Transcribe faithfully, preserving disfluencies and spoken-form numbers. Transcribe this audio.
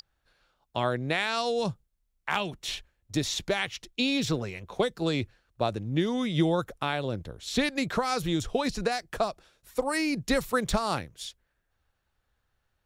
are now out, dispatched easily and quickly by the New York Islanders. Sidney Crosby, who's hoisted that cup three different times,